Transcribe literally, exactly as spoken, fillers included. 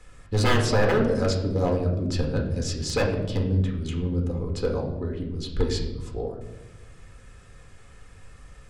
His Aunt Saturn asked the valiant lieutenant as his second came into his room at the hotel, where he was pacing the floor.